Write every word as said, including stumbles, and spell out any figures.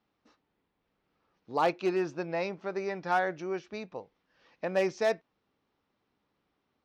like it is the name for the entire Jewish people. And they said,